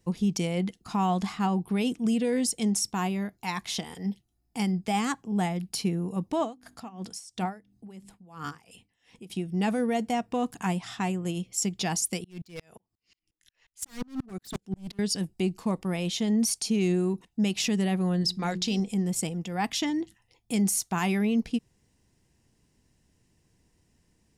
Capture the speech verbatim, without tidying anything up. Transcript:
he did called How Great Leaders Inspire Action. And that led to a book called Start With Why. If you've never read that book, I highly suggest that you do. Simon works with leaders of big corporations to make sure that everyone's marching in the same direction, inspiring people